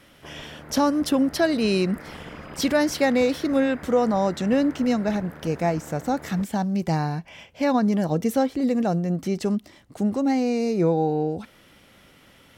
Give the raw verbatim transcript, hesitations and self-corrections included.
전종철님, 지루한 시간에 힘을 불어넣어주는 김혜영과 함께가 있어서 감사합니다. 혜영 언니는 어디서 힐링을 얻는지 좀 궁금해요.